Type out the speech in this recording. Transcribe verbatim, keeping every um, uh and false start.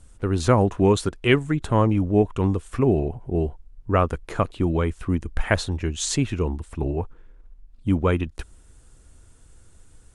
The result was that every time you walked on the floor, or rather cut your way through the passengers seated on the floor, you waited